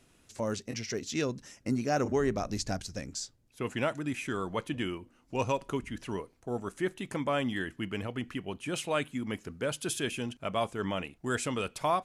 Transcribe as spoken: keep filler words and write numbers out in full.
as far as interest rates yield, and you got to worry about these types of things. So if you're not really sure what to do, we'll help coach you through it. For over fifty combined years, we've been helping people just like you make the best decisions about their money. We're some of the top